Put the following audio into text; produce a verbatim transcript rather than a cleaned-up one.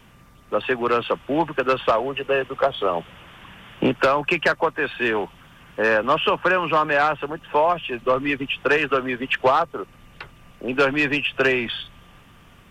da segurança pública, da saúde e da educação. Então, o que que aconteceu? É, nós sofremos uma ameaça muito forte em dois mil e vinte e três, dois mil e vinte e quatro. Em dois mil e vinte e três,